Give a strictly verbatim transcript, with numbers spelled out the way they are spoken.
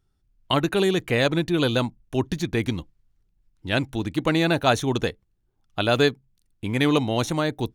അടുക്കളയിലെ കാബിനറ്റുകളെല്ലാം പൊട്ടിച്ചിട്ടേക്കുന്നു. ഞാൻ പുതുക്കിപ്പണിയാനാ കാശ് കൊടുത്തേ, അല്ലാതെ ഇങ്ങനെയുള്ള മോശമായ കൊ